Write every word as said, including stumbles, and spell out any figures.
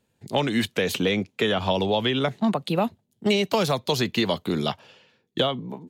On yhteislenkkejä haluaville. Onpa kiva. Niin, toisaalta tosi kiva kyllä. Ja